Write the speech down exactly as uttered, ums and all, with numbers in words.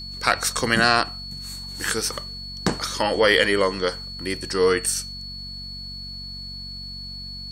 packs coming out, because I can't wait any longer. I need the droids.